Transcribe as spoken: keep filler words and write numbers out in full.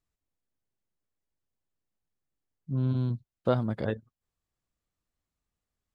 امم فاهمك، ايوه.